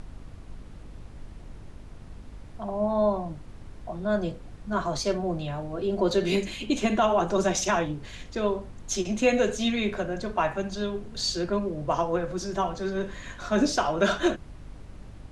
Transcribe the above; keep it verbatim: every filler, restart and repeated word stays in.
哦，哦，那你那好羡慕你啊！我英国这边一天到晚都在下雨，就晴天的几率可能就百分之十跟五吧，我也不知道，就是很少的。